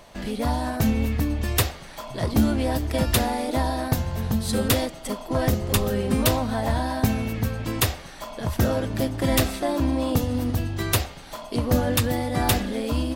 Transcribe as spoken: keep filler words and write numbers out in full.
La lluvia que caerá sobre este cuerpo y mojará la flor que crece en mí y volverá a reír.